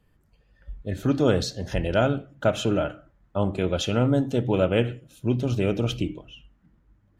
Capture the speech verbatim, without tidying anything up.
El fruto es, en general, capsular, aunque ocasionalmente puede haber frutos de otros tipos.